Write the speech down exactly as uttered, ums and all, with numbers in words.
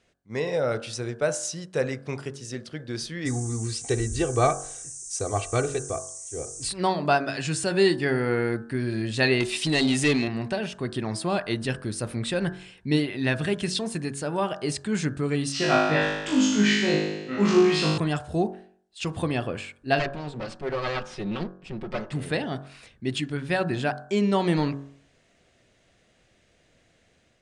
mais euh, tu savais pas si t'allais concrétiser le truc dessus et ou, ou si t'allais dire bah ça marche pas, le faites pas, tu vois. Non, bah, bah je savais que, que j'allais finaliser mon montage, quoi qu'il en soit, et dire que ça fonctionne. Mais la vraie question, c'était de savoir, est-ce que je peux réussir à faire tout ce que je fais aujourd'hui sur Premiere Pro sur Premiere Rush? La réponse, bah, spoiler alert, c'est non. Tu ne peux pas tout faire, mais tu peux faire déjà énormément de